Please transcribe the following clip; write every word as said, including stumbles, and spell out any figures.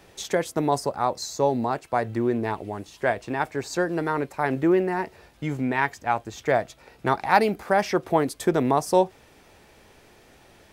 Stretch the muscle out so much by doing that one stretch. And after a certain amount of time doing that, you've maxed out the stretch. Now, adding pressure points to the muscle